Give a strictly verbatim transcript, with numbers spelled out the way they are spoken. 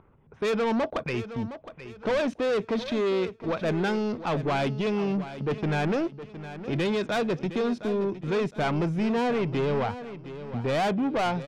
sai zama makwaɗaici kawai sai ya kashe waɗannan agwagin da tunanin idan ya tsaga cikinsu zai samu zinare da yawa da ya duba